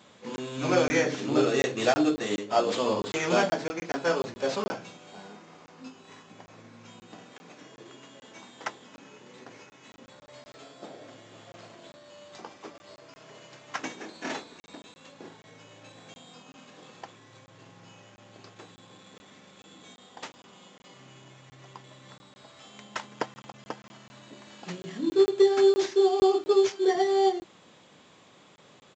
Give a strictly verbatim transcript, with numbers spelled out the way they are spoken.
Número diez. Número diez, mirándote a los ojos. Sí, es una canción que canta Rosita Sola. Mirándote a los ojos me